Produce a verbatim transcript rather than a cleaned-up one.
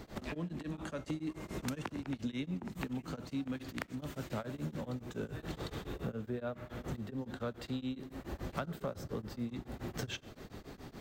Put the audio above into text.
ohne Demokratie möchte ich nicht leben. Demokratie möchte ich immer verteidigen. Und äh, wer die Demokratie anfasst und sie